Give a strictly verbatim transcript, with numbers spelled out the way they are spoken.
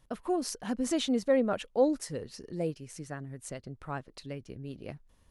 Of course, her position is very much altered, Lady Susanna had said in private to Lady Amelia.